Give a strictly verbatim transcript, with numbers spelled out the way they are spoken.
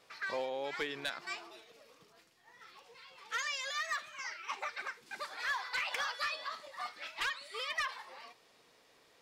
โอ้ปีนอะ